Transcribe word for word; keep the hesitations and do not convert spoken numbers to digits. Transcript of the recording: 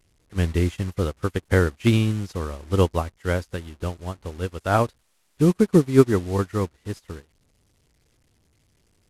recommendation for the perfect pair of jeans or a little black dress that you don't want to live without, do a quick review of your wardrobe history.